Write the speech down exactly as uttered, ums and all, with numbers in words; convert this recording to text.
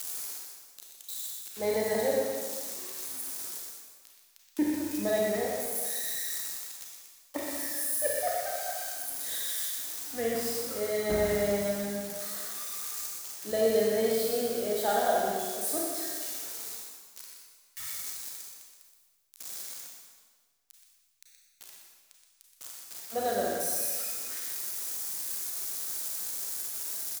ليلى ذهب ملك ماشي. ليلى ماشي شعرها اسود. لا لا لا